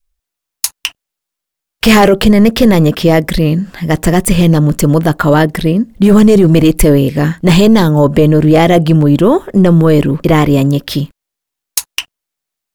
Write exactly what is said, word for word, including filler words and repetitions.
Kĩharo kĩnene kĩna nyeki ya green, gatagati hena mũtĩ mũthaka wa green, riũa nĩ riumĩrĩte wega na hena ng'ombe noru ya rangi mũirũ na mweru ĩrarĩa nyeki.